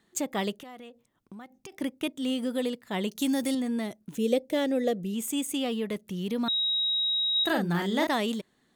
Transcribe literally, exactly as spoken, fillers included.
മികച്ച കളിക്കാരെ മറ്റ് ക്രിക്കറ്റ് ലീഗുകളിൽ കളിക്കുന്നതിൽ നിന്ന് വിലക്കാനുള്ള ബി.സി.സി.ഐ.യുടെ തീരുമാനം അത്ര നല്ലതായില്ല.